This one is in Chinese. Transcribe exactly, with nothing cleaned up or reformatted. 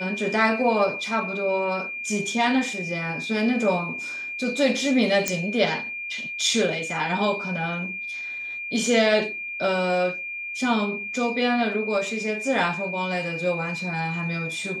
能只待过差不多几天的时间，所以那种就最知名的景点去去了一下，然后可能一些呃像周边的，如果是一些自然风光类的，就完全还没有去过。